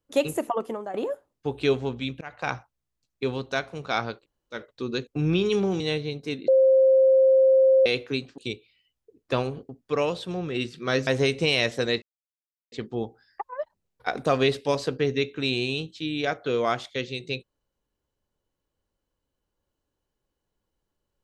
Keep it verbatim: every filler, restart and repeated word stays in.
O que que você falou que não daria? Porque eu vou vir pra cá. Eu vou estar com o carro aqui, tá com tudo aqui. O mínimo, a gente teria é cliente porque então o próximo mês, mas, mas aí tem essa, né? Tipo, ah, talvez possa perder cliente à toa. Eu acho que a gente tem